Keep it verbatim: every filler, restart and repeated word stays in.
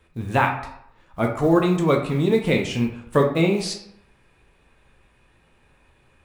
That, according to a communication from Ace